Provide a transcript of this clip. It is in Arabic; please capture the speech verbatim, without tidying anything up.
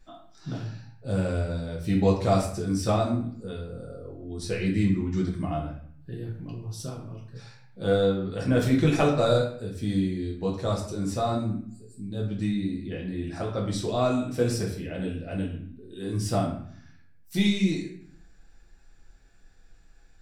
في بودكاست إنسان، وسعيدين بوجودك معنا. حياكم الله. السلام عليكم. احنا في كل حلقة في بودكاست إنسان نبدي يعني الحلقة بسؤال فلسفي عن عن الإنسان. في